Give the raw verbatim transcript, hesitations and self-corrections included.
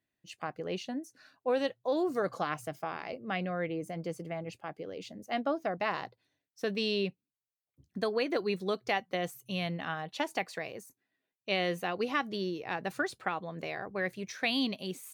populations or that overclassify minorities and disadvantaged populations. And both are bad. So the the way that we've looked at this in uh, chest x-rays is uh, we have the uh, the first problem there, where if you train a